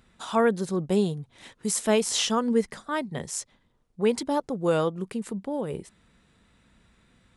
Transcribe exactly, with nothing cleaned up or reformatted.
horrid little being, whose face shone with kindness, went about the world looking for boys.